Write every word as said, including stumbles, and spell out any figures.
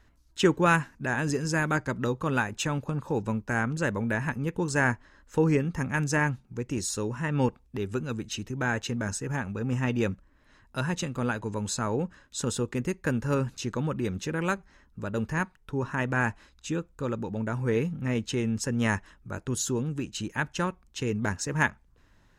Chiều qua đã diễn ra ba cặp đấu còn lại trong khuôn khổ vòng tám giải bóng đá hạng nhất quốc gia. Phố Hiến thắng An Giang với tỷ số hai một để vững ở vị trí thứ ba trên bảng xếp hạng với mười hai điểm. Ở hai trận còn lại của vòng sáu, xổ số Kiến Thiết Cần Thơ chỉ có một điểm trước Đắk Lắk và Đồng Tháp thua hai ba trước câu lạc bộ bóng đá Huế ngay trên sân nhà và tụt xuống vị trí áp chót trên bảng xếp hạng.